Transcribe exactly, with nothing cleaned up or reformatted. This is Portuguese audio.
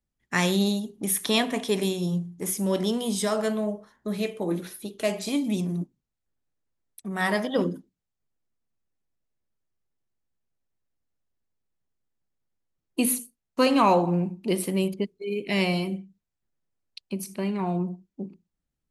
Aí esquenta aquele esse molhinho e joga no, no repolho. Fica divino. Maravilhoso. Espanhol, descendente de, é, espanhol.